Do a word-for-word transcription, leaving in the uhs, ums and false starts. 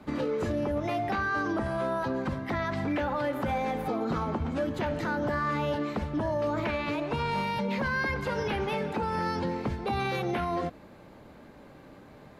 Chiều nay có mưa, khắp lối về phường học vui trong thơ ngây. Mùa hè đến hết trong niềm yêu thương để nụ.